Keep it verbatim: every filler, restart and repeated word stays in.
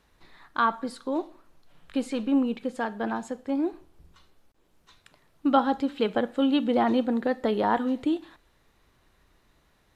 आप इसको किसी भी मीट के साथ बना सकते हैं। बहुत ही फ्लेवरफुल ये बिरयानी बनकर तैयार हुई थी।